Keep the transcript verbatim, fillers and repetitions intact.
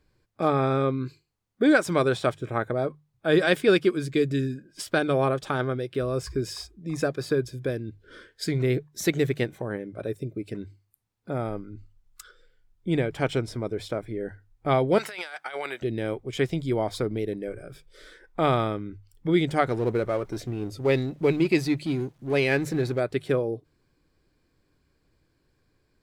Um, we've got some other stuff to talk about. I, I feel like it was good to spend a lot of time on McGillis because these episodes have been signi- significant for him, but I think we can, um, you know, touch on some other stuff here. Uh, one thing I, I wanted to note, which I think you also made a note of, um, but we can talk a little bit about what this means. When when Mikazuki lands and is about to kill